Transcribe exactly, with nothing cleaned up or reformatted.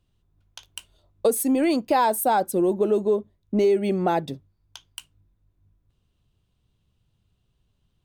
Osimiri nke asaa toro ogologo na-eri mmadụ.